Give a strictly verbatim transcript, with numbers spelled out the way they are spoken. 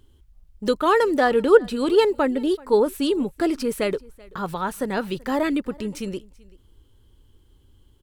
దుకాణందారుడు durian పండుని కోసి ముక్కలు చేసాడు, ఆ వాసన వికారాన్ని పుట్టించింది.